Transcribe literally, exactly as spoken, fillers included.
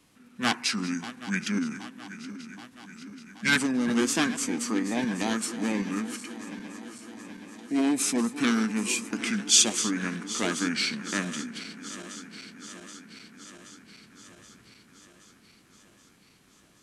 Naturally, we do. Even when we're thankful for a long life well lived, or for a period of acute suffering and privation ended.